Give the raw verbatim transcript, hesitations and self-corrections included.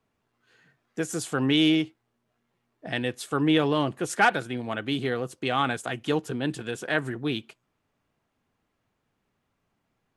This is for me, and it's for me alone, because Scott doesn't even want to be here. Let's be honest. I guilt him into this every week.